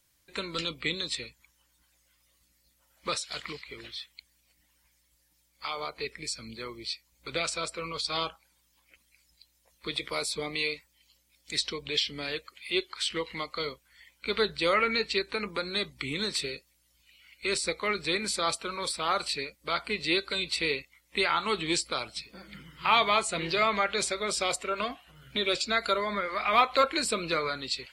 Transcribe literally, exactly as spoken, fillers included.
બંને ભિન્ન છે, બસ આટલું કહેવું છે. આ વાત એટલી સમજાવવી છે. બધા શાસ્ત્રોનો સાર પૂજ્યપાદ સ્વામીએ ઇષ્ટોપદેશમાં એક એક શ્લોકમાં કહ્યો કે ભાઈ જળ અને ચેતન બંને ભિન્ન છે. એ સકળ જૈન શાસ્ત્રનો સાર છે. બાકી જે કંઈ છે તે આનો જ વિસ્તાર છે. આ વાત સમજાવવા માટે સકળ શાસ્ત્રનો ની રચના કરવામાં આ વાત તો એટલી સમજાવવાની છે.